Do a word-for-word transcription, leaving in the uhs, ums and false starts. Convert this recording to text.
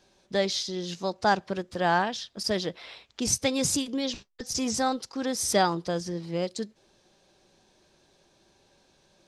deixes voltar para trás, ou seja, que isso tenha sido mesmo uma decisão de coração, estás a ver? Tu